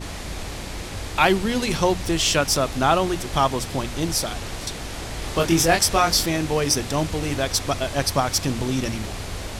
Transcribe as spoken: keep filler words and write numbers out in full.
I really hope this shuts up not only to Pablo's Point insiders, but these Xbox fanboys that don't believe Xbox can bleed anymore.